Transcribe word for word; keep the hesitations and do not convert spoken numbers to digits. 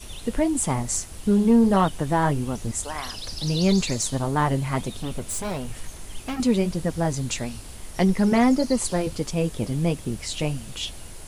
The princess, who knew not the value of this lamp, and the interest that Aladdin had to keep it safe, entered into the pleasantry, and commanded the slave to take it and make the exchange.